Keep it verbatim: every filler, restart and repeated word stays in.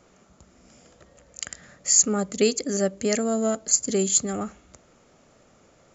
смотреть за первого встречного